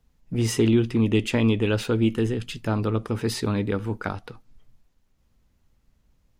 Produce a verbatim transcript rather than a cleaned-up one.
Visse gli ultimi decenni della sua vita esercitando la professione di avvocato.